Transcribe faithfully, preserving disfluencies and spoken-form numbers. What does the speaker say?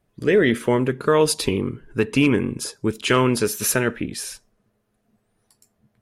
Leary formed a girls' team, the Demons, with Jones as the centerpiece.